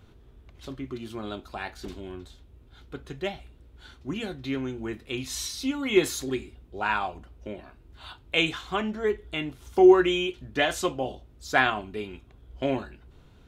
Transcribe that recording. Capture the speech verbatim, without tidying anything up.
Some people use one of them klaxon horns. But today, we are dealing with a seriously loud horn. A one hundred forty decibel sounding horn.